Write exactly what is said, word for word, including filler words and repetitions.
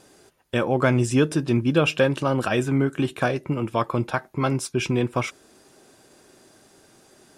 Er organisierte den Widerständlern Reisemöglichkeiten und war Kontaktmann zwischen den Verschworenen.